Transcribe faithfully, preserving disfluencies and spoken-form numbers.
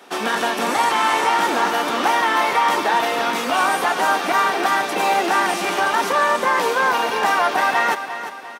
まだ止めないでまだ止めないで誰よりもさとか街にましこの正体を今はただ